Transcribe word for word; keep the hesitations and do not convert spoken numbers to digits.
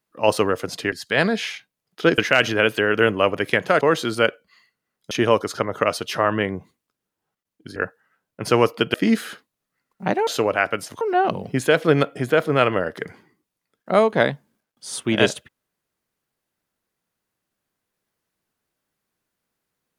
also referenced here Spanish. So the tragedy that they're they're in love with, they can't touch, of course, is that She-Hulk has come across a charming here. And so what's the thief? I don't. So what happens? I don't know. He's definitely not, he's definitely not American. Oh, okay. Sweetest. And,